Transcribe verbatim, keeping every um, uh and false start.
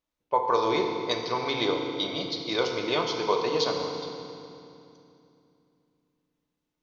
Pot produir entre un milió i mig i dos milions de botelles anuals.